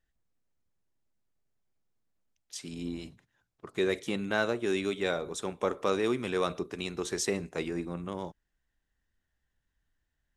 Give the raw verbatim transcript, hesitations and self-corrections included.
Sí, porque de aquí en nada yo digo ya, o sea, un parpadeo y me levanto teniendo sesenta. Yo digo, no.